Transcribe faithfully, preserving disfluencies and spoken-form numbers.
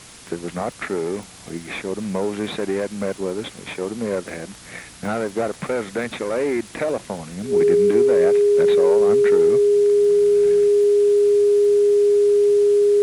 It was not true. We showed them Moses said he hadn't met with us. We showed them the other had. Now they've got a presidential aide telephoning him. We didn't do that. That's all untrue.